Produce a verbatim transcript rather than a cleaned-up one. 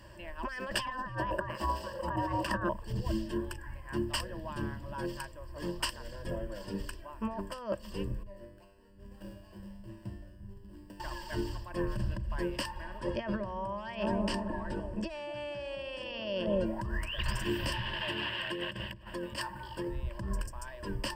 เนี่ยครับมาแค่นะครับเราก็จะวางราชาโจรสลัดกันว่าโมเกอร์กับแบบธรรมดาเกินไปเรียบร้อยเย้